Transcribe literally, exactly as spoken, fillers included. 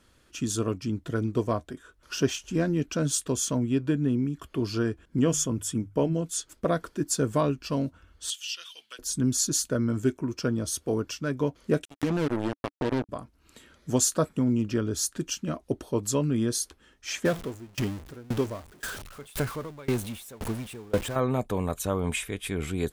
ci z rodzin trędowatych. Chrześcijanie często są jedynymi, którzy, niosąc im pomoc, w praktyce walczą z wszechobecnym systemem wykluczenia społecznego, jaki generuje ta choroba. W ostatnią niedzielę stycznia obchodzony jest Światowy Dzień Trędowatych. Choć ta choroba jest dziś całkowicie uleczalna, to na całym świecie żyje